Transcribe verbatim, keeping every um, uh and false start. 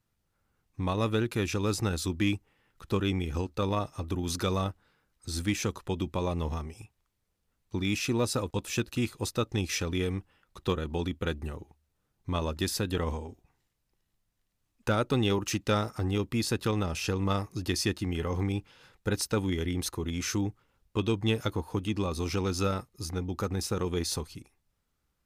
Mala veľké železné zuby, ktorými hltala a drúzgala, zvyšok podúpala nohami. Líšila sa od všetkých ostatných šeliem, ktoré boli pred ňou. Mala desať rohov. Táto neurčitá a neopísateľná šelma s desiatimi rohmi predstavuje rímsku ríšu, podobne ako chodidlá zo železa z Nebukadnesarovej sochy.